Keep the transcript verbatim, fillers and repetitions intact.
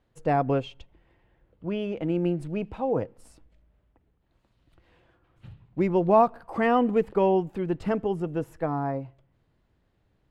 established. We, and he means we poets. We will walk crowned with gold through the temples of the sky.